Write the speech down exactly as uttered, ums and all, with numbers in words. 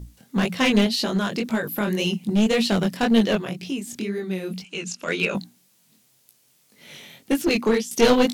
My kindness shall not depart from thee, neither shall the covenant of my peace be removed, is for you. This week we're still with